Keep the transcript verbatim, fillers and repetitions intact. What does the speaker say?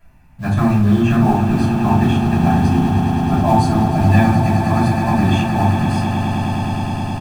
Not only major authors published in the magazine, but also unknown and not published authors.